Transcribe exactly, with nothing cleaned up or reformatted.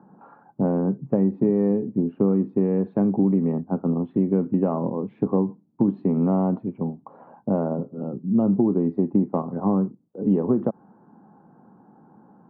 呃，在一些比如说一些山谷里面，它可能是一个比较适合步行啊这种呃呃漫步的一些地方，然后也会照